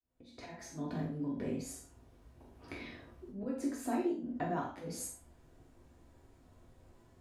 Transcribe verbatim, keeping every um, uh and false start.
text multilingual base. What's exciting about this